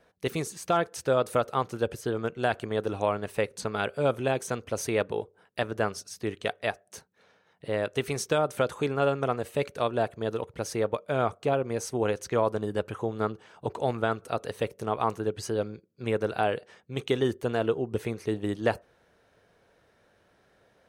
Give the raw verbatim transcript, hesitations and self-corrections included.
Det finns starkt stöd för att antidepressiva läkemedel har en effekt som är överlägsen placebo, evidensstyrka ett. Det finns stöd för att skillnaden mellan effekt av läkemedel och placebo ökar med svårighetsgraden i depressionen och omvänt att effekten av antidepressiva medel är mycket liten eller obefintlig vid lätt.